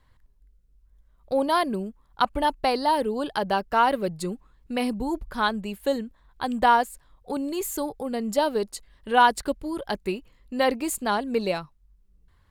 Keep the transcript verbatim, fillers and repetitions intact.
ਉਨ੍ਹਾਂ ਨੂੰ ਆਪਣਾ ਪਹਿਲਾ ਰੋਲ ਅਦਾਕਾਰ ਵਜੋਂ ਮਹਿਬੂਬ ਖਾਨ ਦੀ ਫ਼ਿਲਮ 'ਅੰਦਾਜ਼' ਉੱਨੀ ਸੌ ਉਣੰਜਾ ਵਿੱਚ ਰਾਜ ਕਪੂਰ ਅਤੇ ਨਰਗਿਸ ਨਾਲ ਮਿਲਿਆ।